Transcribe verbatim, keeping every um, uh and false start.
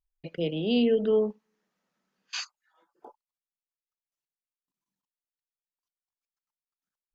período.